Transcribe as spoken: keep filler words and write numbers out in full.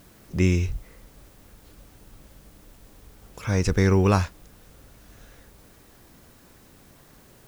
ดีใครจะไปรู้ล่ะ